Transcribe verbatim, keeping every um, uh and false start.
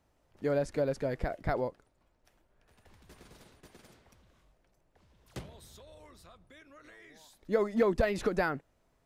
Yo, let's go, let's go. Cat catwalk. All souls have been released. Yo, yo, Danny's got down.